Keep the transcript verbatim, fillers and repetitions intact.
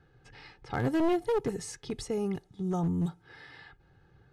It's harder than you think to keep saying lum.